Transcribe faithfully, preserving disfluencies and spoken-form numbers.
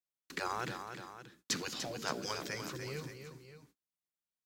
God to withhold that one thing from you?